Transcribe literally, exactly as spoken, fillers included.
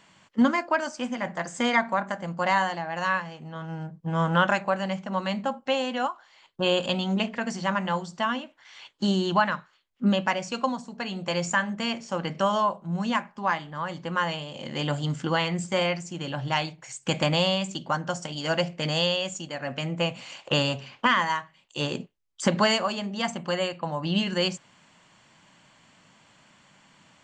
No me acuerdo si es de la tercera, cuarta temporada, la verdad, eh, no, no, no recuerdo en este momento, pero eh, en inglés creo que se llama Nosedive. Y bueno, me pareció como súper interesante, sobre todo muy actual, ¿no? El tema de, de los influencers y de los likes que tenés y cuántos seguidores tenés y de repente, eh, nada, eh, se puede, hoy en día se puede como vivir de eso